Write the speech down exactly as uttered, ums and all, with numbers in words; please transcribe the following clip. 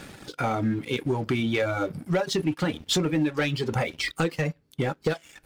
um, it will be uh, relatively clean, sort of in the range of the page. Okay. Yeah. Yeah.